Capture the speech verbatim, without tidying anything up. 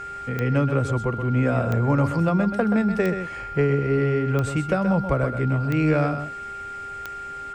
en otras oportunidades. Bueno, fundamentalmente eh, lo citamos para que nos diga